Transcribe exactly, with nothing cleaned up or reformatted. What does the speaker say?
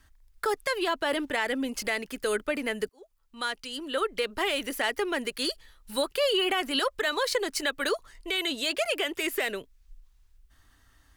కొత్త వ్యాపారం ప్రారంభించడానికి తోడ్పడినందుకు మా టీంలో డెబ్బై ఐదు శాతం మందికి ఒకే ఏడాదిలో ప్రమోషన్ వచ్చినప్పుడు నేను ఎగిరి గంతేసాను.